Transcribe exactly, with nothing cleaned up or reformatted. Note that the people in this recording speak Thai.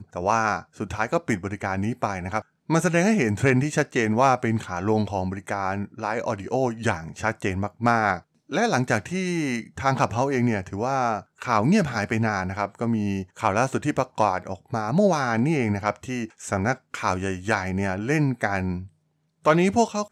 แต่ว่าสุดท้ายก็ปิดบริการนี้ไปนะครับมันแสดงให้เห็นเทรนด์ที่ชัดเจนว่าเป็นขาลงของบริการไลฟ์ออดิโออย่างชัดเจนมากๆและหลังจากที่ทาง Clubhouse เองเนี่ยถือว่าข่าวเงียบหายไปนานนะครับก็มีข่าวล่าสุดที่ประกาศออกมาเมื่อวานนี่เองนะครับที่สำนักข่าวใหญ่ๆเนี่ยเล่นกันตอนนี้พวกเขา